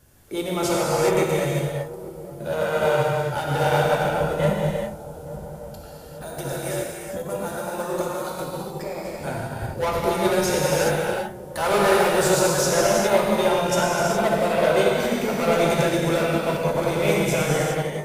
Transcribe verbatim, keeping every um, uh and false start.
Ini masalah politik ya. Uh, ada apa namanya? Uh, kita lihat memang ada memerlukan waktu. Nah, waktu ini lah saja. Kalau dari Agustus sampai sekarang dia waktu yang sangat cepat, apalagi kita di bulan Oktober ini misalnya.